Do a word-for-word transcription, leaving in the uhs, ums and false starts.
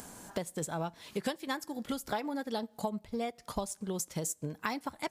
Bestes. Aber ihr könnt Finanzguru Plus drei Monate lang komplett kostenlos testen. Einfach App